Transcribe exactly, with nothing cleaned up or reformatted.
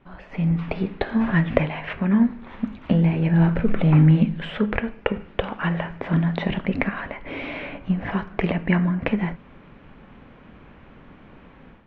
Ho sentito al telefono, lei aveva problemi soprattutto alla zona cervicale, infatti le abbiamo anche detto